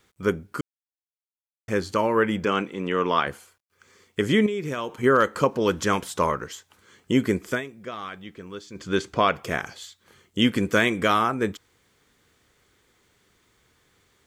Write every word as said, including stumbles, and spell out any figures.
the good has already done in your life. If you need help, here are a couple of jump starters. You can thank God you can listen to this podcast. You can thank God that